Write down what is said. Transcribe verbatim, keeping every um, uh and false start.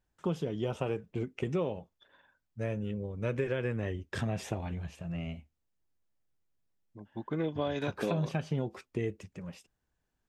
少しは癒されるけど、何も撫でられない悲しさはありましたね。僕の場合だたくさんと、写真送ってって言ってました。